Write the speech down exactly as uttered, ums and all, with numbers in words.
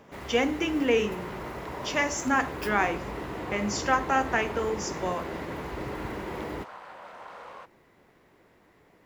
Genting Lane, Chestnut Drive, and Strata Titles Board.